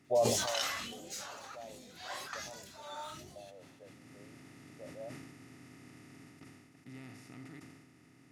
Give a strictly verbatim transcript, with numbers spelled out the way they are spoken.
one half gallon, one hundred fifty barrels, get there? Yes, I'm pretty